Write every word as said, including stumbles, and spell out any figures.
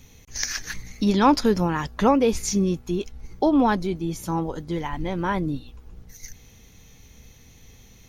Il entre dans la clandestinité au mois de décembre de la même année.